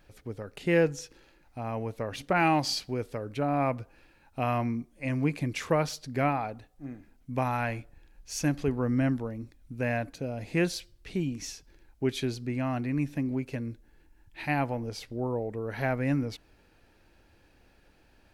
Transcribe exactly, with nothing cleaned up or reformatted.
with our kids, uh, with our spouse, with our job. Um, and we can trust God mm. by simply remembering that uh, His peace, which is beyond anything we can have on this world or have in this